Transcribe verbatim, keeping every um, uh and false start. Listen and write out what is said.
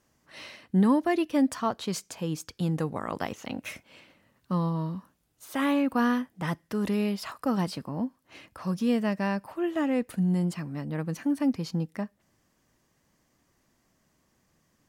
Nobody can touch his taste in the world, I think. 어, 쌀과 낫또를 섞어가지고 거기에다가 콜라를 붓는 장면 여러분 상상되십니까?